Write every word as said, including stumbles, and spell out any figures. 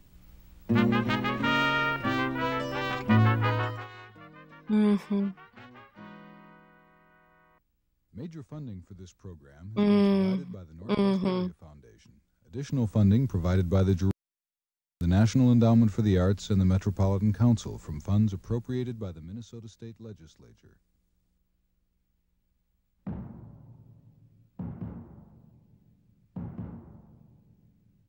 Мгм. Major funding for this program has been provided by the Northwest Area Foundation. Additional funding provided by the Jer- the National Endowment for the Arts and the Metropolitan Council from funds appropriated by the Minnesota State Legislature.